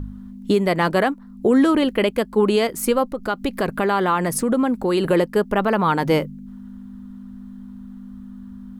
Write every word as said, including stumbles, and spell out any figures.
இந்த நகரம் உள்ளூரில் கிடைக்கக்கூடிய சிவப்பு கப்பிக் கற்களால் ஆன சுடுமண் கோயில்களுக்கு பிரபலமானது.